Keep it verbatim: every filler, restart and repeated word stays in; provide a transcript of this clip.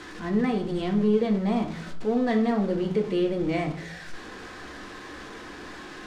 அண்ணன் இது என் வீடு என்ன, போங்கன்னு உங்கள் வீட்டை தேடுங்க.